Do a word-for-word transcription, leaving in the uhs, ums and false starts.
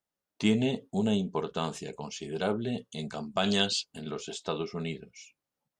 Tiene una importancia considerable en campañas en los Estados Unidos.